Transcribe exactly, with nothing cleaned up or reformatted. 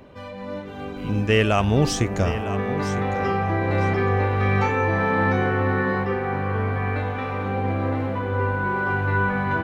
De la música. De la música.